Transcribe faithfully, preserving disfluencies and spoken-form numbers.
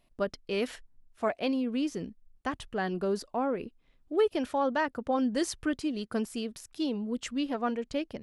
But if, for any reason, that plan goes awry, we can fall back upon this prettily conceived scheme which we have undertaken.